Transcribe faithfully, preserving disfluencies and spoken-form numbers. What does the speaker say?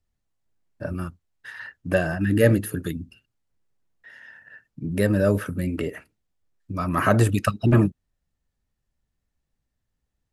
انا ده انا جامد في البنج. جامد قوي في البنج يعني. ما ما حدش بيطلعني من.